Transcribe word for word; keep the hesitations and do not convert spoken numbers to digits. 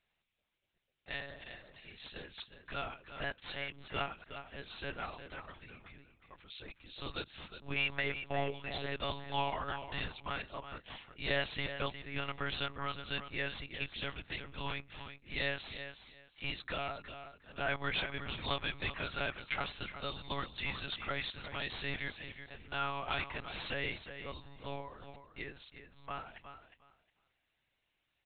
And he says, God, that same God has said, I'll never leave you or forsake you, so that we may boldly say, the Lord is my helper. Yes, he built the universe and runs it. Yes, he keeps everything going. Yes, he's God. And I worship him and love him because I've trusted the Lord Jesus Christ as my Savior. And now I can say, the Lord is my